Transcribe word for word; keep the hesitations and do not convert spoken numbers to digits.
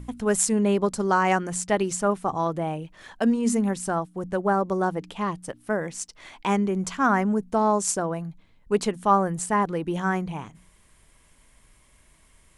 Beth was soon able to lie on the study sofa all day, amusing herself with the well-beloved cats at first, and in time with dolls' sewing, which had fallen sadly behindhand.